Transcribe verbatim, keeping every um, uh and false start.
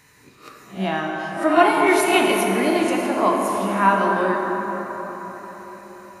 Yeah. From what I understand, it's really difficult to have a lawyer